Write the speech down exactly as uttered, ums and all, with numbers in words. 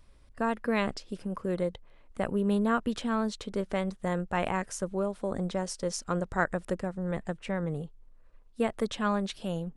God grant, he concluded, that we may not be challenged to defend them by acts of willful injustice on the part of the government of Germany. Yet the challenge came.